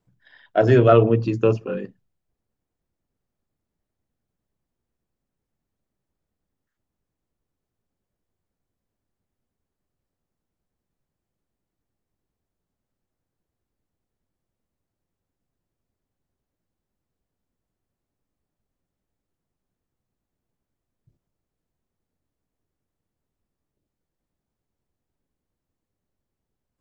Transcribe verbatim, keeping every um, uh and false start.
Ha sido algo muy chistoso para mí.